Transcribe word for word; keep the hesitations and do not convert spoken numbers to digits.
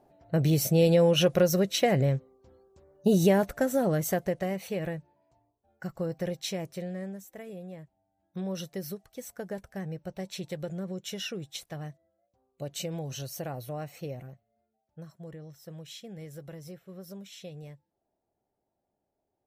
Объяснения уже прозвучали. И я отказалась от этой аферы. Какое-то рычательное настроение. Может, и зубки с коготками поточить об одного чешуйчатого. «Почему же сразу афера?» — нахмурился мужчина, изобразив возмущение.